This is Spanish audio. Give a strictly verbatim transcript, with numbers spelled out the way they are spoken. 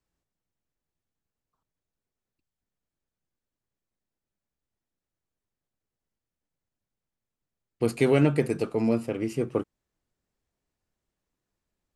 Pues qué bueno que te tocó un buen servicio, porque